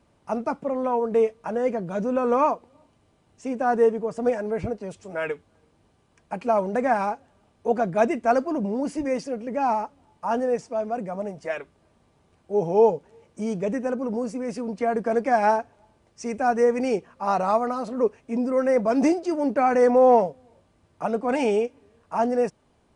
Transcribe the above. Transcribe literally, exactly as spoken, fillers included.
అంతఃపురంలో ఉండే అనేక గదులలో సీతాదేవి కోసమే అన్వేషణ చేస్తున్నాడు. అట్లా ఉండగా ఒక గది తలుపులు మూసివేసినట్లుగా ఆంజనేయ స్వామి వారు గమనించారు. ఓహో, ఈ గది తలుపులు మూసివేసి ఉంచాడు కనుక సీతాదేవిని ఆ రావణాసురుడు ఇందులోనే బంధించి ఉంటాడేమో అనుకొని ఆంజనేయ